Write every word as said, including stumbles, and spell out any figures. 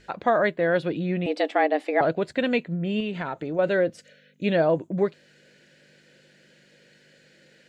That part right there is what you need to try to figure out, like, what's going to make me happy, whether it's, you know, work